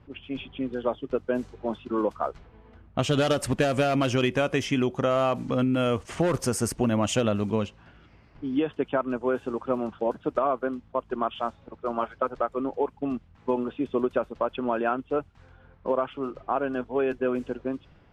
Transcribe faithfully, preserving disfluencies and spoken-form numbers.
cincizeci și cincizeci la sută pentru Consiliul Local. Așadar, ați putea avea majoritate și lucra în forță, să spunem așa, la Lugoj. Este chiar nevoie să lucrăm în forță, da, avem foarte mari șanse să lucrăm în majoritate, dacă nu, oricum vom găsi soluția să facem o alianță. Orașul are nevoie de o intervenție